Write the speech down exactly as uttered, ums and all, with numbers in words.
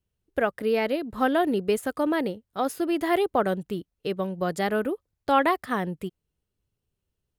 ପ୍ରକ୍ରିୟାରେ ଭଲ ନିବେଶକମାନେ ଅସୁବିଧାରେ ପଡ଼ନ୍ତି ଏବଂ ବଜାରରୁ ତଡ଼ା ଖାଆନ୍ତି ।